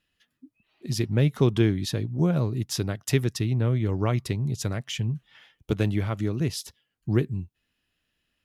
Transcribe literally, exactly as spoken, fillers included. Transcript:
Is it make or do? You say, well, it's an activity. No, you're writing. It's an action. But then you have your list written.